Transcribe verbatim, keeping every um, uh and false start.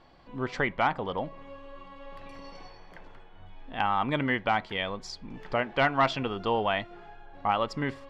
retreat back a little. Uh, I'm gonna move back here. Let's don't don't rush into the doorway. All right, let's move